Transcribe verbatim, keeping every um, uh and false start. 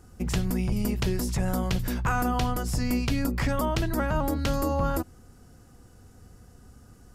And leave this town. I don't wanna see you coming round, no, I don't